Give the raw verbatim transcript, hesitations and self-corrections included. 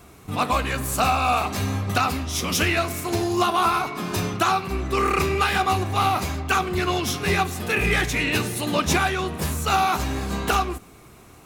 Погонится, там чужие слова, там дурная молва, там ненужные встречи случаются, там...